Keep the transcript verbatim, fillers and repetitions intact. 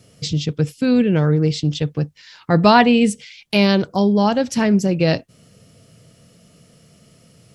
relationship with food and our relationship with our bodies. And a lot of times I get